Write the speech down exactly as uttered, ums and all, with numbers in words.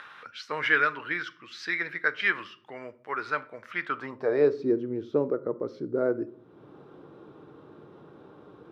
estão gerando riscos significativos, como, por exemplo, conflito de interesse e a diminuição da capacidade